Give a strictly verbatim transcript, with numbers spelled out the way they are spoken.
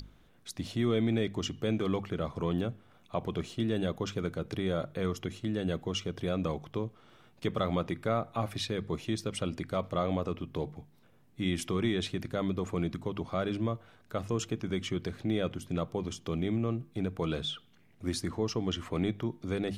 Στοιχείο έμεινε είκοσι πέντε ολόκληρα χρόνια, από το χίλια εννιακόσια δεκατρία έως το χίλια εννιακόσια τριάντα οκτώ, και πραγματικά άφησε εποχή στα ψαλτικά πράγματα του τόπου. Οι ιστορίες σχετικά με το φωνητικό του χάρισμα, καθώς και τη δεξιοτεχνία του στην απόδοση των ύμνων, είναι πολλές. Δυστυχώς όμως η φωνή του δεν έχει